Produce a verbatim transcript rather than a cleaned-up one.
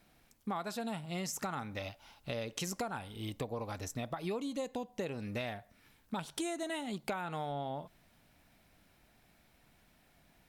まあ私はね演出家なんで、えー、気づかないところがですね、やっぱ寄りで撮ってるんで、まあ引き絵でね一回あの